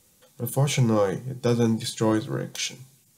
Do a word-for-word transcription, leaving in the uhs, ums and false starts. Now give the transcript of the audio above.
Unfortunately, it doesn't destroy the reaction.